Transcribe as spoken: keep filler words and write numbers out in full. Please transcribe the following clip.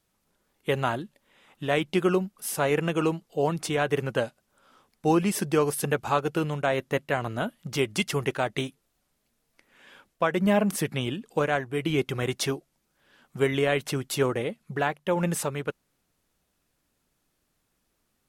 എന്നാൽ ലൈറ്റുകളും സൈറണുകളും on ചെയ്യാതിരുന്നത് police ഉദ്യോഗസ്ഥന്റെ ഭാഗത്തുനിന്നുണ്ടായ തെറ്റാണെന്ന് ജഡ്ജി ചൂണ്ടിക്കാട്ടി. പടിഞ്ഞാറൻ സിഡ്നിയിൽ ഒരാൾ വെടിയേറ്റു മരിച്ചു. വെള്ളിയാഴ്ച ഉച്ചയോടെ ബ്ലാക്ക് ടൌണിന് സമീപ